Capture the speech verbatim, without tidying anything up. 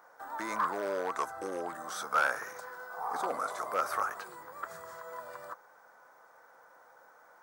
Being lord of all you survey is almost your birthright.